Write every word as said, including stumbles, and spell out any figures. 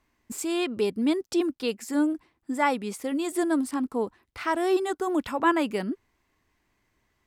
से Batman theme केकजों, जाय बिसोरनि जोनोम सानखौ थारैनो गोमोथाव बानायगोन।